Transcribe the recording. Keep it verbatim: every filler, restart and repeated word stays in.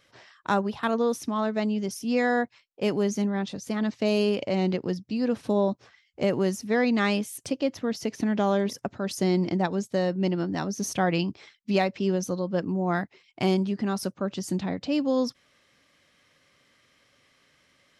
Uh, we had a little smaller venue this year. It was in Rancho Santa Fe, and it was beautiful. It was very nice. Tickets were six hundred dollars a person, and that was the minimum. That was the starting. V I P was a little bit more, and you can also purchase entire tables.